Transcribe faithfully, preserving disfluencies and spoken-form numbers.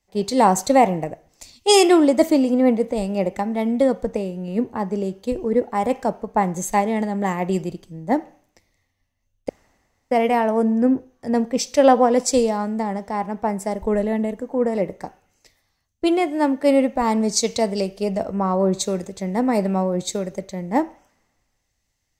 ആക്കിയിട്ട് ലാസ്റ്റ് വരേണ്ടത്. ഇതിൻ്റെ ഉള്ളിലത്തെ ഫില്ലിങ്ങിന് വേണ്ടി തേങ്ങ എടുക്കാം. രണ്ട് കപ്പ് തേങ്ങയും അതിലേക്ക് ഒരു അര കപ്പ് പഞ്ചസാരയാണ് നമ്മൾ ആഡ് ചെയ്തിരിക്കുന്നത്. പഞ്ചസാരയുടെ അളവൊന്നും നമുക്ക് ഇഷ്ടമുള്ള പോലെ ചെയ്യാവുന്നതാണ്, കാരണം പഞ്ചസാര കൂടുതൽ വേണ്ടവർക്ക് കൂടുതലെടുക്കാം. പിന്നെ ഇത് നമുക്കിനൊരു പാൻ വെച്ചിട്ട് അതിലേക്ക് മാവ് ഒഴിച്ചു കൊടുത്തിട്ടുണ്ട്, മൈദമാവ് ഒഴിച്ചു കൊടുത്തിട്ടുണ്ട്.